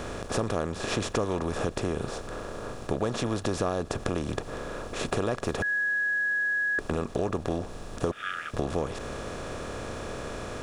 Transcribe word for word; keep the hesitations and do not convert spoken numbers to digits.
Sometimes she struggled with her tears, but when she was desired to plead, she collected her in an audible, though voice.